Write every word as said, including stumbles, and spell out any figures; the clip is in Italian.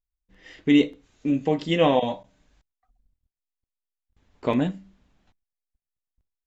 Quindi un pochino... Come?